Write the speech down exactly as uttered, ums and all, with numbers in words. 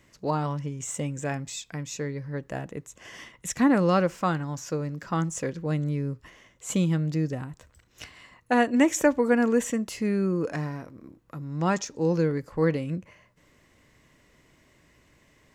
while he sings. I'm sh- I'm sure you heard that. It's it's kind of a lot of fun also in concert when you see him do that. Uh, next up, we're going to listen to uh, a much older recording.